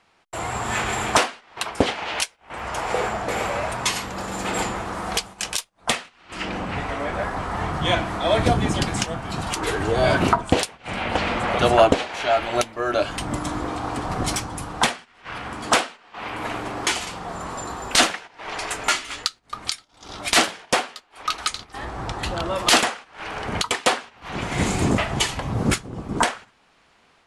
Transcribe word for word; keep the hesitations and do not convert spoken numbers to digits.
Yeah, I like how these are constructed. Yeah. Double up shot in Limberta. I love my